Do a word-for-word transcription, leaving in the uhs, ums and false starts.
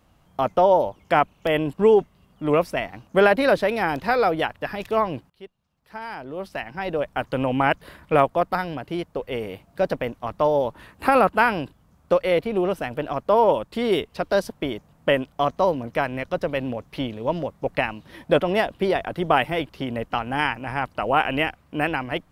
ออโต้กับเป็นรูปรูรับแสงเวลาที่เราใช้งานถ้าเราอยากจะให้กล้องคิดค่ารูรับแสงให้โดยอัตโนมัติเราก็ตั้งมาที่ตัว A ก็จะเป็นออโต้ถ้าเราตั้งตัว A ที่รูรับแสงเป็นออโต้ที่ชัตเตอร์สปีดเป็นออโต้เหมือนกันเนี่ยก็จะเป็นโหมด P หรือว่าโหมดโปรแกรมเดี๋ยวตรงเนี้ยพี่ใหญ่อธิบายให้อีกทีในตอนหน้านะครับแต่ว่าอันเนี้ยแนะนำให้